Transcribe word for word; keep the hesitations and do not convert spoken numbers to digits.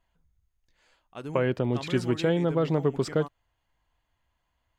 Поэтому чрезвычайно важно выпускать